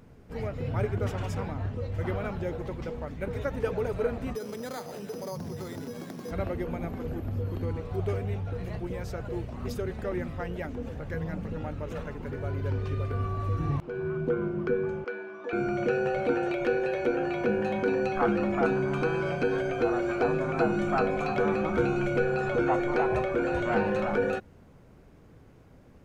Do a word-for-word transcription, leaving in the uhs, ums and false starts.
Mari kita sama-sama bagaimana menjaga Kuto ke depan, dan kita tidak boleh berhenti dan menyerah untuk merawat Kuto ini. Karena bagaimanapun Kuto ini, Kuto ini mempunyai satu historical yang panjang terkait dengan perkembangan pariwisata kita di Bali dan di Baden.